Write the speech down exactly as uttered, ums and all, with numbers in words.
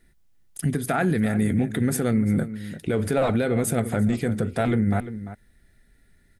انت بتتعلم يعني، ممكن مثلا لو بتلعب لعبه مثلا في امريكا انت بتتعلم